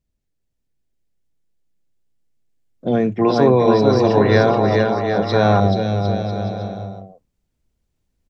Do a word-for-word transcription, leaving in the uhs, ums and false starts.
O incluso, o incluso desarrollar, desarrollar, o sea,